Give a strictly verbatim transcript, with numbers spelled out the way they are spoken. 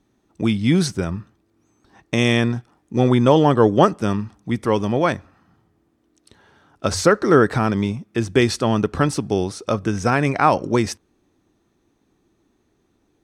we use them, and when we no longer want them, we throw them away. A circular economy is based on the principles of designing out waste.